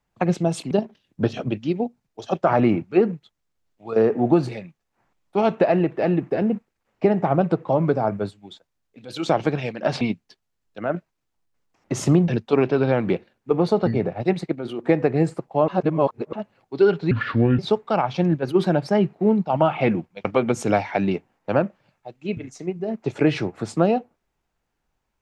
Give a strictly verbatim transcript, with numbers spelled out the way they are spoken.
حاجه اسمها سلو ده، بتح- بتجيبه وتحط عليه بيض و- وجوز هند، تقعد تقلب تقلب تقلب كده، انت عملت القوام بتاع البسبوسه. البسبوسه على فكره هي من اسيد، تمام. السمين ده الطرق اللي تقدر تعمل بيها ببساطه مم. كده، هتمسك البسبوسه كده، انت جهزت القوام هتبقى واخدها، وتقدر تضيف شويه سكر عشان البسبوسه نفسها يكون طعمها حلو، الشربات بس اللي هيحليها، تمام. هتجيب السميد ده تفرشه في صينيه،